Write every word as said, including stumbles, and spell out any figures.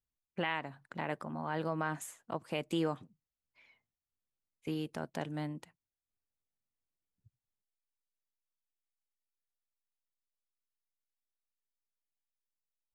Claro, claro, como algo más objetivo. Sí, totalmente.